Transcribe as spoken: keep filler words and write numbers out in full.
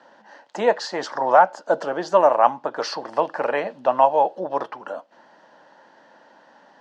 Té accés rodat a través de la rampa que surt del carrer de Nova Obertura.